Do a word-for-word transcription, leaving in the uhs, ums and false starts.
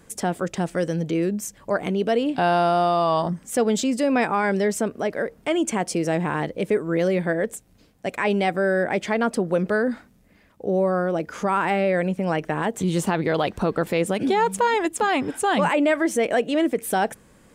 tough or tougher than the dudes or anybody. Oh. So when she's doing my arm, there's some, like, or any tattoos I've had, if it really hurts, like, I never, I try not to whimper or, like, cry or anything like that. You just have your, like, poker face, like, yeah, it's fine, it's fine, it's fine. Well, I never say, like, even if it sucks,